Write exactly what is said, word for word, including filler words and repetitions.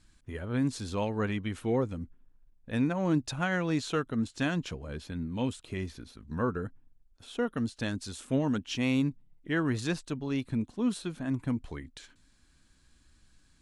The evidence is already before them, and though entirely circumstantial, as in most cases of murder, the circumstances form a chain irresistibly conclusive and complete.